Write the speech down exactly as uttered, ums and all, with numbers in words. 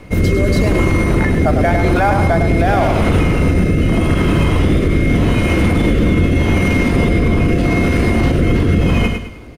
ทำการยิงแล้วทำการยิงแล้ว